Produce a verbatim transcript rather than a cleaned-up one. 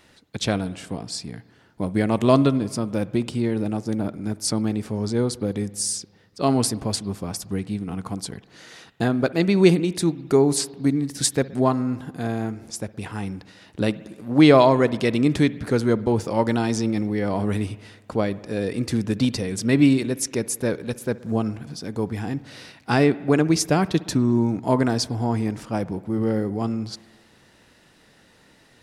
a challenge for us here. Well, we are not London, it's not that big here, there are not, not, not so many Foraseos, but it's it's almost impossible for us to break even on a concert. Um, but maybe we need to go, we need to step one uh, step behind. Like, we are already getting into it because we are both organizing and we are already quite uh, into the details. Maybe let's get step, let's step one go behind. I when we started to organize Mohan here in Freiburg, we were one